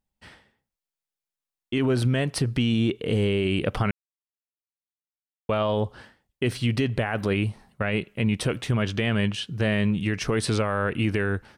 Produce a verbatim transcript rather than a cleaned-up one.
it was meant to be a, a punishment. Well, if you did badly, right, and you took too much damage, then your choices are either